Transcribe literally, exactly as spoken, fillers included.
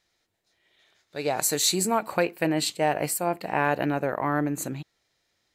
But yeah, so she's not quite finished yet. I still have to add another arm and some hands.